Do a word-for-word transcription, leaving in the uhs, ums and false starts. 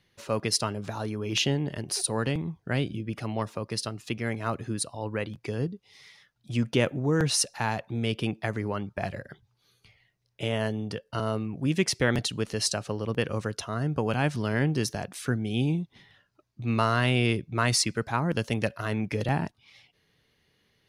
focused on evaluation and sorting, right? You become more focused on figuring out who's already good. You get worse at making everyone better. And um, we've experimented with this stuff a little bit over time, but what I've learned is that for me, my my superpower, the thing that I'm good at,